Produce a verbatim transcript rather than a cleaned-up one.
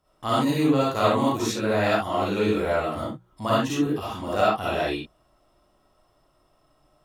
അങ്ങനെയുള്ള കർമ്മകുശലരായ ആളുകളിൽ ഒരാളാണ് മൻസൂർ അഹമ്മദ അലായി.